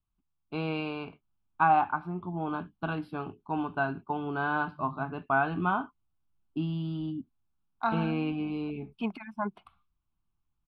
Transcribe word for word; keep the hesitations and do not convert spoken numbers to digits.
eh, ha- hacen como una tradición como tal, con unas hojas de palma y Ah, eh, qué interesante.